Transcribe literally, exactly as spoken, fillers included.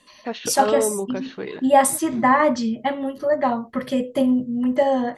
Cacho... Só que a, Amo cachoeira. e a cidade é muito legal, porque tem muita.